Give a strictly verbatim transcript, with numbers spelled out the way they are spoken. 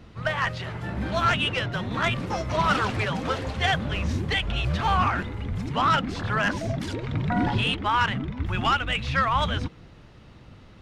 Imagine flogging a delightful water wheel with deadly sticky tar. Monstrous. Keep on him. We want to make sure all this